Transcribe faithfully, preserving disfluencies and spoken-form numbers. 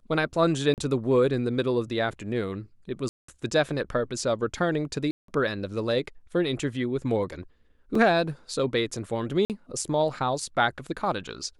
When I plunged into the wood in the middle of the afternoon, it was with the definite purpose of returning to the upper end of the lake for an interview with Morgan, who had, so Bates informed me, a small house back of the cottages.